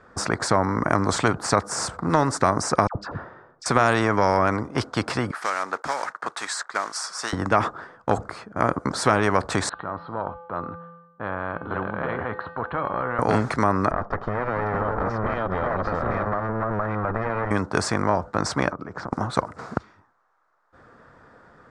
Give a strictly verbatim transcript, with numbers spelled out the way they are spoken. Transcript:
liksom ändå slutsats någonstans att Sverige var en icke-krigförande part på Tysklands sida och eh, Sverige var Tysklands vapen eh, exportör och mm. man attackerar ju vapensmed, alltså, man, man, man invaderar ju inte sin vapensmed liksom och så.